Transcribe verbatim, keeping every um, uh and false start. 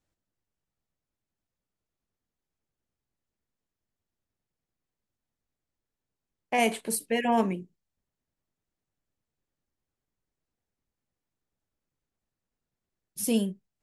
É, tipo, Super-Homem. Sim.